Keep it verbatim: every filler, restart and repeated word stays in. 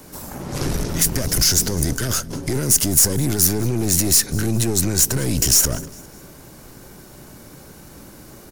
В пятом-шестом веках иранские цари развернули здесь грандиозное строительство.